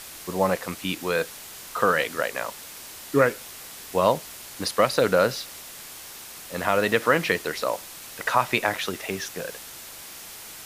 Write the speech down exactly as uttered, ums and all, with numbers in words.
would want to compete with Keurig right now. Right. Well, Nespresso does. And how do they differentiate themselves? The coffee actually tastes good.